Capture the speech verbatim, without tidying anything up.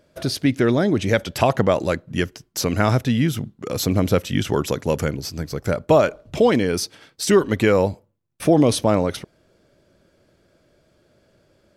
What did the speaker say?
to speak their language. You have to talk about, like, you have to somehow have to use, uh, sometimes have to use words like love handles and things like that. But point is, Stuart McGill, foremost spinal expert.